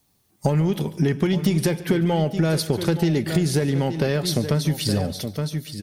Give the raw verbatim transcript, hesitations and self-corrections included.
En outre, les politiques actuellement en place pour traiter les crises alimentaires sont insuffisantes.